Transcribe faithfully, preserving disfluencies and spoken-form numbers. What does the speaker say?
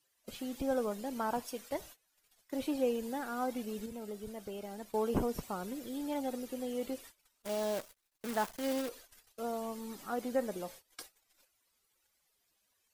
ഷീറ്റുകൾ കൊണ്ട് മറച്ചിട്ട് കൃഷി ചെയ്യുന്ന ആ ഒരു രീതിയിൽ വിളിക്കുന്ന പേരാണ് പോളിഹൗസ് ഫാമിംഗ്. ഈ ഇങ്ങനെ നിർമ്മിക്കുന്ന ഈ ഒരു എന്താ ഈ ഒരു ആ ഒരു ഇതുണ്ടല്ലോ